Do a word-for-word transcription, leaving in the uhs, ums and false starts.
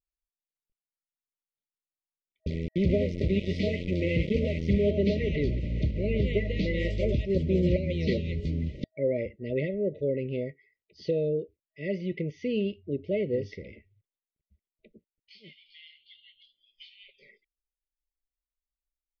He wants to be just like you, man. He likes you more than I do. I am dead, man. I don't feel being lied to. Alright, now we have a recording here. So, as you can see, we play this. Okay.